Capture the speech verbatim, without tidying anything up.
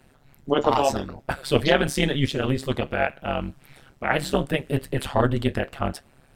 With awesome. a bumper. So if you haven't seen it, you should at least look up that. Um, but I just don't think it's it's hard to get that content.